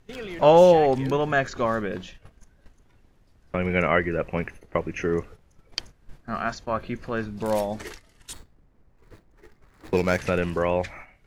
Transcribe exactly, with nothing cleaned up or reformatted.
Oh, Middlemax garbage. I'm not even gonna argue that point, 'cause it's probably true. Now, Aspak, he plays Brawl. Middlemax not in Brawl.